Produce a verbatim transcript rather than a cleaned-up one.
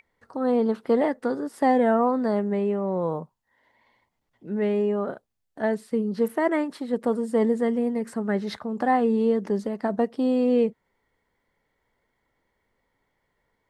Com ele, porque ele é todo serião, né? Meio, meio assim, diferente de todos eles ali, né? Que são mais descontraídos. E acaba que